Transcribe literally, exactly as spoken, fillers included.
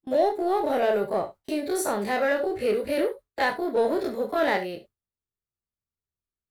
ମୋ ପୁଅ ଭଲ ଲୋକ, କିନ୍ତୁ ସନ୍ଧ୍ୟାବେଳକୁ ଫେରୁ ଫେରୁ ତାକୁ ବହୁତ ଭୋକ ଲାଗେ।